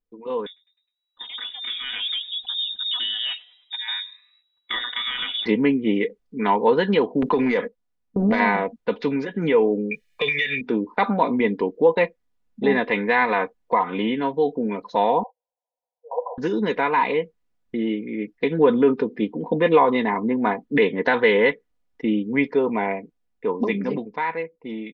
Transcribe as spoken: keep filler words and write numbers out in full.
Đúng rồi. Chí Minh thì nó có rất nhiều khu công nghiệp Đúng rồi. và tập trung rất nhiều công nhân từ khắp mọi miền Tổ quốc ấy, nên Đúng. là thành ra là quản lý nó vô cùng là khó, giữ người ta lại ấy thì cái nguồn lương thực thì cũng không biết lo như nào, nhưng mà để người ta về ấy thì nguy cơ mà kiểu dịch Bùng nó dịch. bùng phát ấy thì